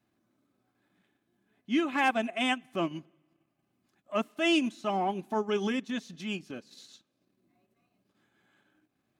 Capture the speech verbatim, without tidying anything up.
You have an anthem, a theme song for religious Jesus.